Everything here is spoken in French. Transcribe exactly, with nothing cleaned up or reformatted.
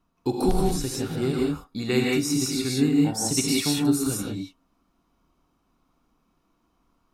Au cours de sa carrière, il a été sélectionné en sélection d'Australie.